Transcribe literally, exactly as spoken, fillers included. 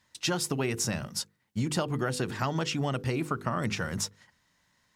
Just the way it sounds. You tell Progressive how much you want to pay for car insurance,